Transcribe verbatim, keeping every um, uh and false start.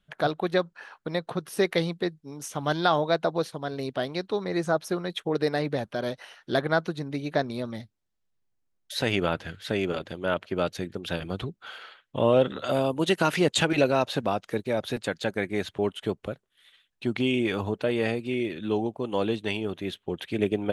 कल को जब उन्हें खुद से कहीं पे संभलना होगा तब वो संभल नहीं पाएंगे, तो मेरे हिसाब से उन्हें छोड़ देना ही बेहतर है। लगना तो जिंदगी का नियम है। सही बात है, सही बात है, मैं आपकी बात से एकदम सहमत हूँ। और अ, मुझे काफ़ी अच्छा भी लगा आपसे बात करके, आपसे चर्चा करके स्पोर्ट्स के ऊपर। क्योंकि होता यह है कि लोगों को नॉलेज नहीं होती स्पोर्ट्स की, लेकिन